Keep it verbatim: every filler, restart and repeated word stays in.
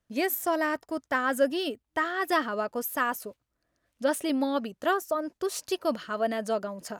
यस सलादको ताजगी ताजा हावाको सास हो, जसले मभित्र सन्तुष्टिको भावना जगाउँछ।